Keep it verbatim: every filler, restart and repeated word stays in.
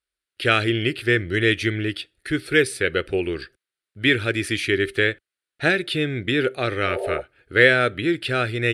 Kâhinlik ve müneccimlik küfre sebep olur. Bir hadis-i şerifte, her kim bir arrafa veya bir kâhine